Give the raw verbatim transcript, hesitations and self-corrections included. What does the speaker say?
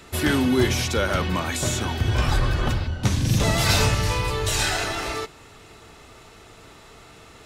If you wish to have my soul.